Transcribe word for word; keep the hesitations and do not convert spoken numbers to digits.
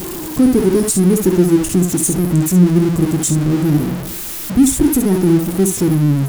който е водач на листата за общински съветници на Великотечна България. Бивш председател на Факъс Херемиев.